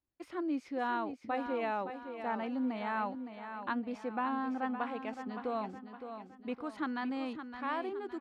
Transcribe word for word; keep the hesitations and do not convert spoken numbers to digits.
बे साननैसोआव बायह्रायाव जानाय लोंनायाव आं बेसेबां रां बाहायगासिनो दं बेखौ साननानै थारैनो